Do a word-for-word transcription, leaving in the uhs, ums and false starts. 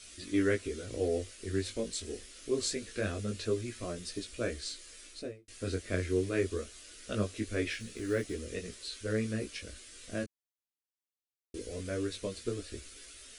is irregular or irresponsible will sink down until he finds his place, say as a casual labourer, an occupation irregular in its very nature, and or no responsibility.